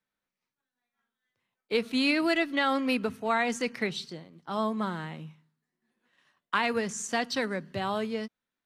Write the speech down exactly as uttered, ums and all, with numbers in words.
If you would have known me before I was a Christian, oh my, I was such a rebellious